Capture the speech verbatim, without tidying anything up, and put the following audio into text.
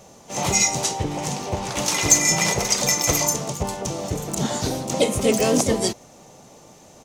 It's the ghost of the